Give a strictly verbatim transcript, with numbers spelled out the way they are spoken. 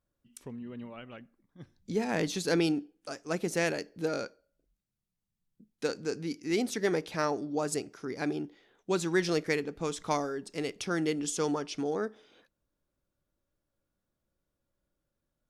from you and your wife? Like, yeah, it's just, I mean, like, like I said, I, the, the, the, the, the Instagram account wasn't cre- I mean, was originally created to post cards, and it turned into so much more.